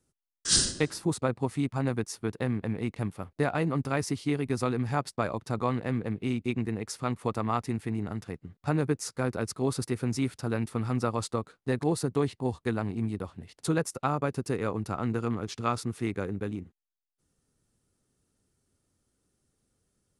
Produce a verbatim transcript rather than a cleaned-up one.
Ex-Fußballprofi Panewitz wird M M A-Kämpfer. Der einunddreißigjährige soll im Herbst bei Octagon M M A gegen den Ex-Frankfurter Martin Fenin antreten. Panewitz galt als großes Defensivtalent von Hansa Rostock, der große Durchbruch gelang ihm jedoch nicht. Zuletzt arbeitete er unter anderem als Straßenfeger in Berlin.